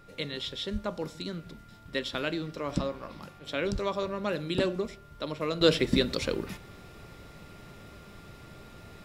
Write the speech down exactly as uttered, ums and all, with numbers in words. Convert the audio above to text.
en el sesenta por ciento del salario de un trabajador normal. El salario de un trabajador normal en mil euros, estamos hablando de seiscientos euros.